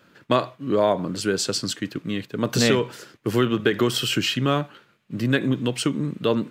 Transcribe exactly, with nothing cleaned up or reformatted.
Maar ja, maar dat is bij Assassin's Creed ook niet echt. Hè. Maar het is nee. zo... Bijvoorbeeld bij Ghost of Tsushima, die ik moet opzoeken, dan